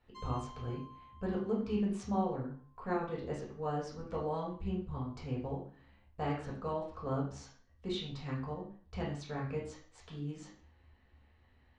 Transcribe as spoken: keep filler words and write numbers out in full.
possibly, but it looked even smaller, crowded as it was with the long ping pong table, bags of golf clubs, fishing tackle, tennis rackets, skis.